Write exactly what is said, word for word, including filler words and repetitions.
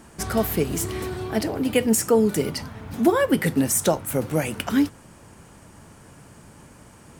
Coffees. I don't want you getting scolded. Why we couldn't have stopped for a break, I...